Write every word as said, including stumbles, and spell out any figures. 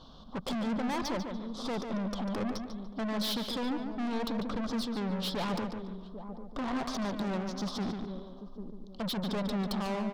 "What can be the matter?" said an attendant, and as she came near to the prince's room, she added, "Perhaps my ear is deceived," and she began to retire